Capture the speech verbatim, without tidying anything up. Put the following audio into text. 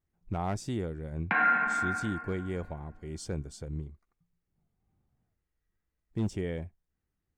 拿细尔人实际归耶和华为圣的生命，并且